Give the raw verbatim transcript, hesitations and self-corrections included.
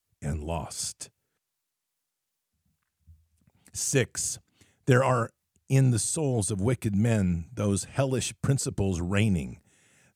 and lost. Six, there are in the souls of wicked men those hellish principles reigning,